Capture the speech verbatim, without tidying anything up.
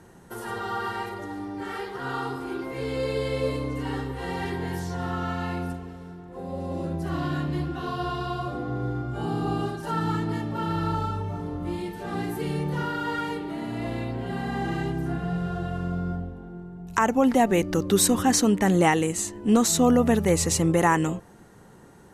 Árbol de abeto, tus hojas son tan leales, no solo verdeces en verano,